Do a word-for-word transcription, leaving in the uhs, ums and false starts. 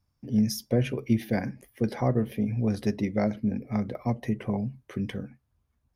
In special effects photography was the development of the optical printer.